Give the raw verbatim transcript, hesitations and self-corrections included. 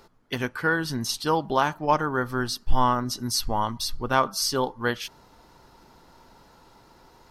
It occurs in still blackwater rivers, ponds, and swamps, without silt-rich